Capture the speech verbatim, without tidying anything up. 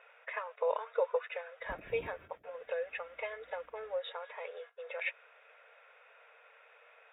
靠保安局局長及飛行服務隊總監就工會所提意見作出